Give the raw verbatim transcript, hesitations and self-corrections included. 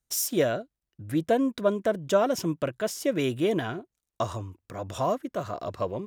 स्य वितन्त्वन्तर्जालसम्पर्कस्य वेगेन अहं प्रभावितः अभवम्।